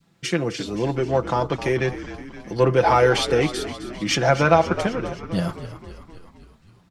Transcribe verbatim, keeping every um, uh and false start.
which is a little bit more complicated, a little bit higher stakes, you should have that opportunity. Yeah.